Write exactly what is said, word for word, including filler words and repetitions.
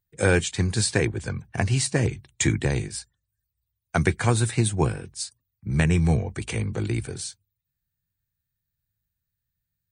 urged him to stay with them, and he stayed two days. And because of his words, many more became believers.